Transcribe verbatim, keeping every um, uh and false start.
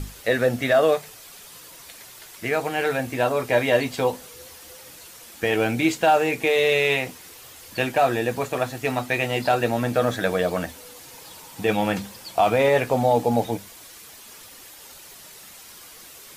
el ventilador. Le iba a poner el ventilador que había dicho, pero en vista de que del cable le he puesto la sección más pequeña y tal, de momento no se le voy a poner. De momento. A ver cómo, cómo funciona.